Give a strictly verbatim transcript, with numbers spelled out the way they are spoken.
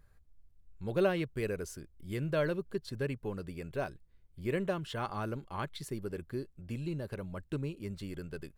முகலாயப் பேரரசு எந்த அளவுக்குச் சிதறிப்போனது என்றால், இரண்டாம் ஷா ஆலம் ஆட்சி செய்வதற்கு தில்லி நகரம் மட்டுமே எஞ்சியிருந்தது.